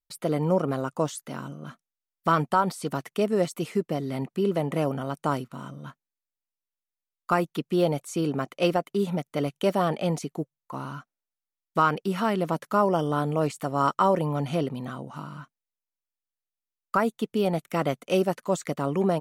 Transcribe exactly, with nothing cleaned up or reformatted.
taistele nurmella kostealla, vaan tanssivat kevyesti hypellen pilven reunalla taivaalla. Kaikki pienet silmät eivät ihmettele kevään ensikukkaa, vaan ihailevat kaulallaan loistavaa auringon helminauhaa. Kaikki pienet kädet eivät kosketa lumen